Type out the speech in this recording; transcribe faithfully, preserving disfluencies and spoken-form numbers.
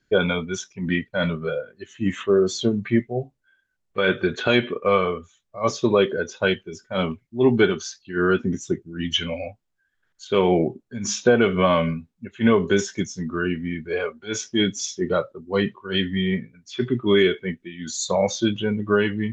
I know this can be kind of a iffy for certain people, but the type of I also like a type that's kind of a little bit obscure. I think it's like regional. So instead of um, if you know biscuits and gravy, they have biscuits, they got the white gravy, and typically I think they use sausage in the gravy.